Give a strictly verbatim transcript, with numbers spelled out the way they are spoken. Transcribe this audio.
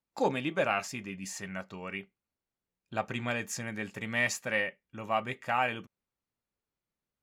Come liberarsi dei dissennatori. La prima lezione del trimestre lo va a beccare, lo